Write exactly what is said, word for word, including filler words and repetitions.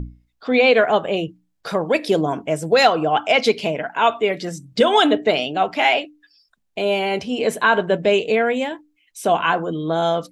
creator of a curriculum as well, y'all, educator out there just doing the thing, okay? And he is out of the Bay Area. So I would love